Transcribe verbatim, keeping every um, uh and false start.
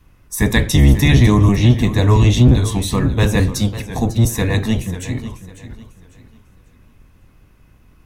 Cette activité géologique est à l'origine de son sol basaltique propice à l'agriculture.